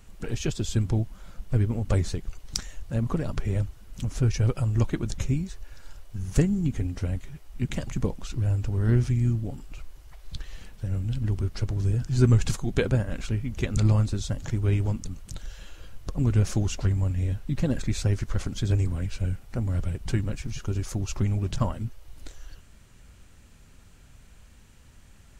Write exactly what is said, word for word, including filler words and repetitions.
but it's just as simple, maybe a bit more basic. Then we've got it up here, and first you have to unlock it with the keys. Then you can drag your capture box around to wherever you want. So there's a little bit of trouble there. This is the most difficult bit about it, actually, getting the lines exactly where you want them. But I'm going to do a full screen one here. You can actually save your preferences anyway, so don't worry about it too much. You've just got to do full screen all the time.